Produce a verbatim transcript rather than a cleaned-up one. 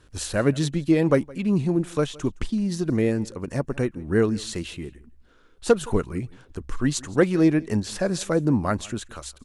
The savages began by eating human flesh to appease the demands of an appetite rarely satiated. Subsequently, the priest regulated and satisfied the monstrous custom.